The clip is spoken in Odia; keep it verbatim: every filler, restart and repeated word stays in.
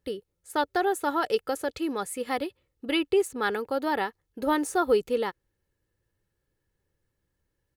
ଫୋର୍ଟଟି ସତରଶହ ଏକଷଠି ମସିହାରେ ବ୍ରିଟିଶ୍‌ମାନଙ୍କ ଦ୍ୱାରା ଧ୍ୱଂସ ହୋଇଥିଲା ।